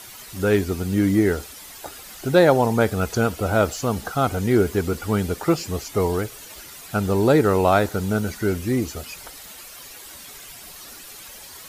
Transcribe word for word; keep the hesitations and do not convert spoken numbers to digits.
days of the new year. Today I want to make an attempt to have some continuity between the Christmas story and the later life and ministry of Jesus.